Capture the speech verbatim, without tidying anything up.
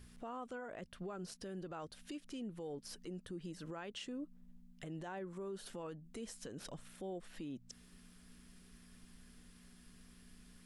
Father at once turned about fifteen volts into his right shoe, and I rose for a distance of four feet.